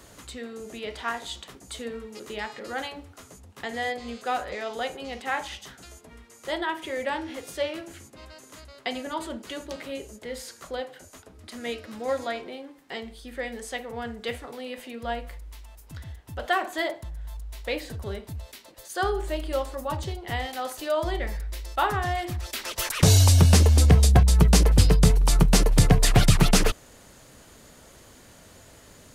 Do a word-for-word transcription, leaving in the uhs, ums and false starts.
to be attached to the actor running. And then you've got your lightning attached. Then after you're done, hit save. And you can also duplicate this clip to make more lightning and keyframe the second one differently if you like. But that's it, basically. So thank you all for watching, and I'll see you all later. Bye!